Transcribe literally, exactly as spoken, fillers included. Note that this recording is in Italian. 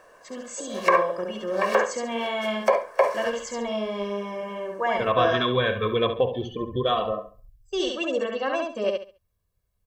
sul sito, capito? La versione, la versione web. C'è la pagina web, quella un po' più strutturata. Sì, quindi praticamente